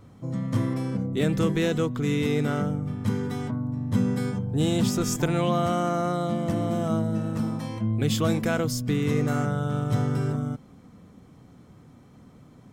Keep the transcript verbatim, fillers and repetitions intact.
jen tobě do klína, v níž se strnulá myšlenka rozpíná.